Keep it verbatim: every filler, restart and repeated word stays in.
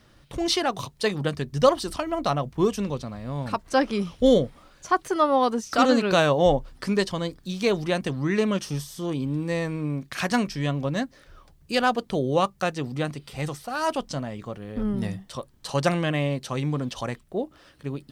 통실하고 갑자기 우리한테 느닷없이 설명도 안 하고 보여주는 거잖아요. 갑자기. 어. 차트 넘어가듯이 짜르르. 그러니까요. 어. 근데 저는 이게 우리한테 울림을 줄 수 있는 가장 중요한 거는 일 화부터 오 화까지 우리한테 계속 쌓아줬잖아요. 이거를. 음. 네. 저, 저 장면에 저 인물은 저랬고 그리고